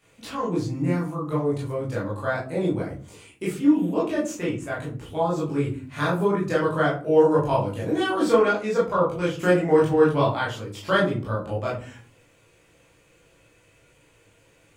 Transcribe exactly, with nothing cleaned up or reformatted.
Trump was never going to vote Democrat anyway. If you look at states that could plausibly have voted Democrat or Republican, and Arizona is a purplish, trending more towards, well, actually it's trending purple, but